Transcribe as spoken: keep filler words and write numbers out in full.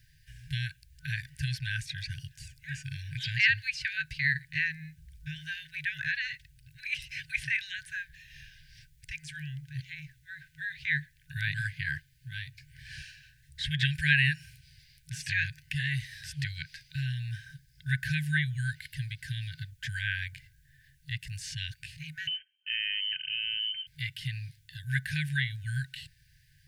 But uh, Toastmasters helps. So well, and we show up here, and although we don't edit, we we say lots of things wrong. But hey, we're we're here. Right, we're here. Right. Should we jump right in? Let's do it. Okay, let's do it. Um, recovery work can become a drag. It can suck. Amen. It can recovery work